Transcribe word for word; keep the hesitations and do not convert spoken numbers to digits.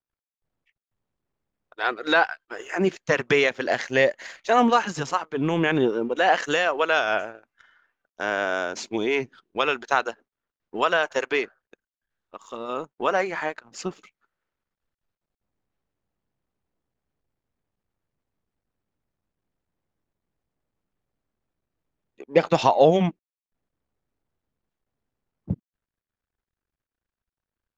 يعني لا يعني في التربيه، في الاخلاق. عشان انا ملاحظ يا صاحبي انهم يعني لا اخلاق ولا آه اسمه ايه، ولا البتاع ده، ولا تربيه، خ- ولا اي حاجه، صفر. بياخدوا حقهم.